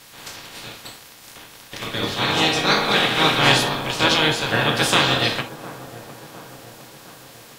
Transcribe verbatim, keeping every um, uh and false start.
Не одинаковые, но присаживаемся на то же самое.